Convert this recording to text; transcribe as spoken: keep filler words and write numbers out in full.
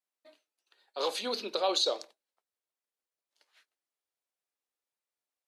ɣef yiwet n tɣawsa.